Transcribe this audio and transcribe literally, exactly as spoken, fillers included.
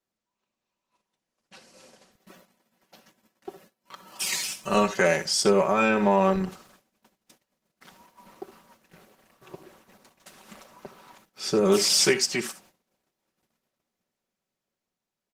Okay, so I am on. So this is sixty.